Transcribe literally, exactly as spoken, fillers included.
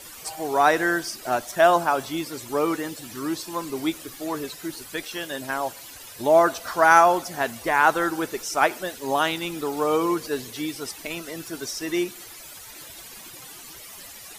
Gospel writers uh, tell how Jesus rode into Jerusalem the week before his crucifixion and how large crowds had gathered with excitement lining the roads as Jesus came into the city.